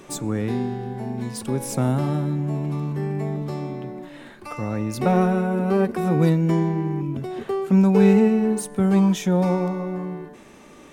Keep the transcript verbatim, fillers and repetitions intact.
It's waste with sand, cries back the wind from the whispering shore.